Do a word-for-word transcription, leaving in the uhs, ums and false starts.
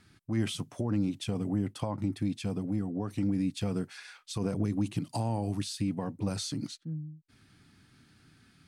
we are supporting each other. We are talking to each other. We are working with each other so that way we can all receive our blessings. Mm-hmm.